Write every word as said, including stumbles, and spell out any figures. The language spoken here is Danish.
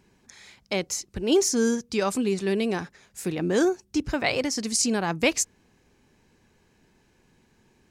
at på den ene side, de offentlige lønninger følger med de private, så det vil sige, når der er vækst,